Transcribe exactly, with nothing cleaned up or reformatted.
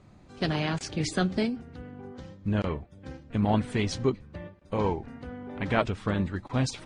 Can I ask you something? No. I'm on Facebook. Oh. I got a friend request